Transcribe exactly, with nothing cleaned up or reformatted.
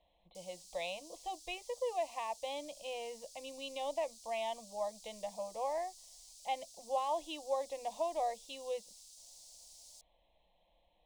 to his brain. So basically what happened is, I mean, we know that Bran warged into Hodor, and while he warged into Hodor, he was